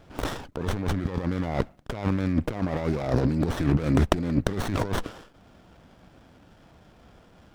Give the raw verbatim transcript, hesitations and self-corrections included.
Por eso hemos invitado también a Carmen Cámara y a Domingo Sirvent. Tienen tres hijos